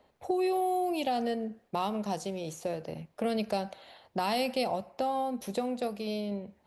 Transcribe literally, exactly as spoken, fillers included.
포용이라는 마음가짐이 있어야 돼. 그러니까 나에게 어떤 부정적인